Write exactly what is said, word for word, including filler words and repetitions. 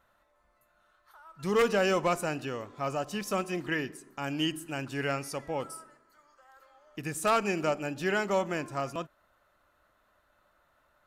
Duro Jaiye Obasanjo has achieved something great and needs Nigerian support. It is saddening that Nigerian government has not